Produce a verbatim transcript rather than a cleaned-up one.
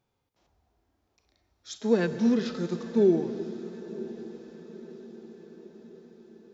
Что я, дурочка, это кто?